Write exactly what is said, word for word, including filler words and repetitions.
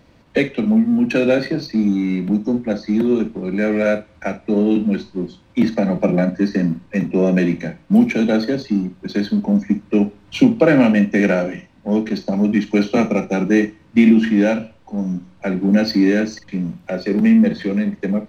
Héctor, muy, muchas gracias y muy complacido de poderle hablar a todos nuestros hispanoparlantes en, en toda América. Muchas gracias y pues es un conflicto supremamente grave, modo que estamos dispuestos a tratar de dilucidar con algunas ideas sin hacer una inmersión en el tema